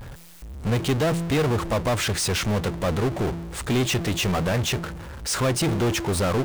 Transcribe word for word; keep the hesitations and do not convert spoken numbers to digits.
Накидав первых попавшихся шмоток под руку в клетчатый чемоданчик, схватив дочку за руку,